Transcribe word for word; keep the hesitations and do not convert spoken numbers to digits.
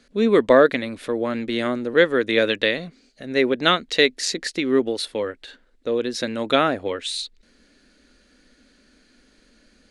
We were bargaining for one beyond the river the other day, and they would not take sixty rubles for it, though it is a Nogai horse.